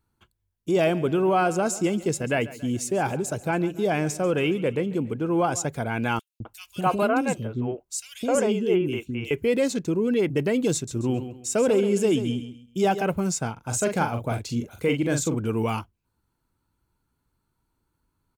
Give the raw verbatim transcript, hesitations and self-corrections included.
Iyayen budurwa za su yanke sadaki sai a haɗu tsakanin iyayen saurayi da dangin budurwa a saka rana. Kafin ranar ta zo, saurayi zai yi lefe. Lefe dai suturu ne da dangin suturu. Saurayi zai yi iya ƙarfinsa a saka akwati a kai gidan su budurwa.